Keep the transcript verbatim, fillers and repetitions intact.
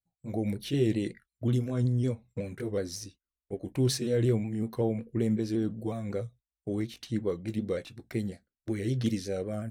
ng'omuceere gulimwa nnyo mu ntobazi okutuusa eyali omumyuka w'omukulembeze w'eggwanga Oweekitiibwa Gilbert Bukenya bwe yayigiriza abantu